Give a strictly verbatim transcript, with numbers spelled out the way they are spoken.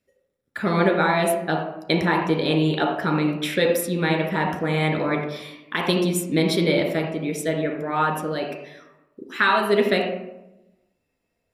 coronavirus uh, impacted any upcoming trips you might have had planned, or I think you mentioned it affected your study abroad. So like, how has it affected